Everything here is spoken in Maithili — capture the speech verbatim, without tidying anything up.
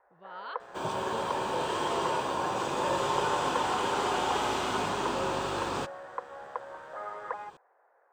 वाह!